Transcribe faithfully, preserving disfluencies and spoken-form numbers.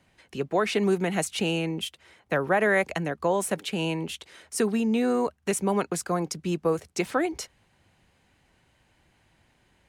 The abortion movement has changed. Their rhetoric and their goals have changed. So we knew this moment was going to be both different